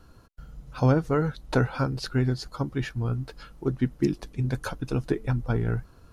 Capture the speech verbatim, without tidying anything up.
However, Turhan's greatest accomplishment would be built in the capital of the empire.